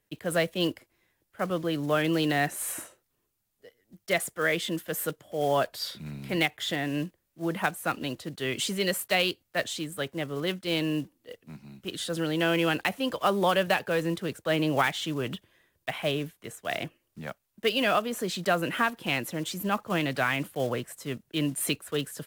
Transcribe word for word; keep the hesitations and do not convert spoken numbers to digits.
because I think probably loneliness, desperation for support, mm. connection would have something to do. She's in a state that she's like never lived in. Mm-hmm. She doesn't really know anyone. I think a lot of that goes into explaining why she would behave this way. Yeah. But, you know, obviously she doesn't have cancer and she's not going to die in four weeks to in six weeks to